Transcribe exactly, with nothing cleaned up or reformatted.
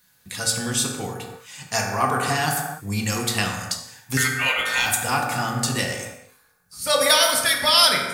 Customer support. At Robert Half, we know talent. Visit robert half dot com today. So the Iowa State Bonnies